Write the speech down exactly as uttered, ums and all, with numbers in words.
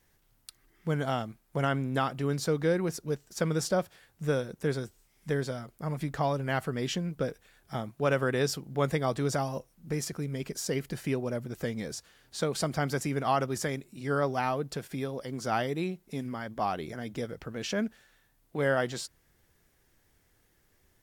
when um when I'm not doing so good with with some of the stuff, the there's a there's a I don't know if you call it an affirmation, but um whatever it is, one thing I'll do is I'll basically make it safe to feel whatever the thing is. So sometimes that's even audibly saying you're allowed to feel anxiety in my body, and I give it permission, where I just